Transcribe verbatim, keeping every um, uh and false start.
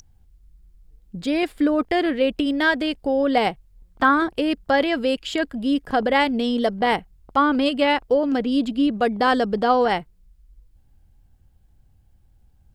जे floater retina दे कोल ऐ, तां एह् पर्यवेक्षक गी खबरै नेईं लब्भै, भामें गै ओह् मरीज गी बड्डा लभदा होऐ।